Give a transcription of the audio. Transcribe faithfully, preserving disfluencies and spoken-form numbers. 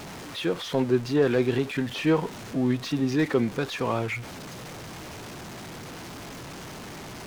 cultures sont dédiées à l'agriculture ou utilisées comme pâturage.